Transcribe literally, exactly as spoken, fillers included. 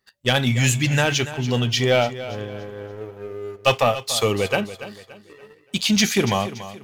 Yani yüz binlerce kullanıcıya e, data serve eden ikinci firma.